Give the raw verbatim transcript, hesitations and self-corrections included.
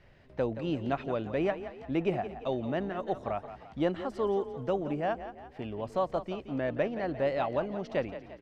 توجيه نحو البيع لجهة أو منع أخرى ينحصر دورها في الوساطة ما بين البائع والمشتري.